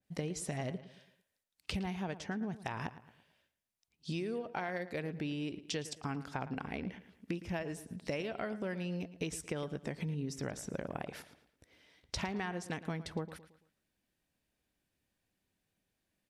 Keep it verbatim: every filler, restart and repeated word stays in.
they said, can I have a turn with that? You are going to be just on cloud nine, because they are learning a skill that they're going to use the rest of their life. Timeout is not going to work